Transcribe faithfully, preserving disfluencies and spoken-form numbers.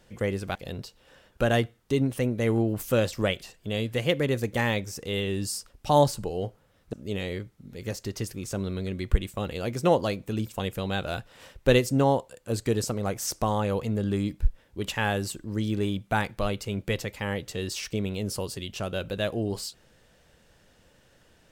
great as a back end, but I didn't think they were all first rate. You know, the hit rate of the gags is passable. You know, I guess statistically some of them are going to be pretty funny. Like, it's not like the least funny film ever, but it's not as good as something like Spy or In the Loop, which has really backbiting, bitter characters screaming insults at each other, but they're all...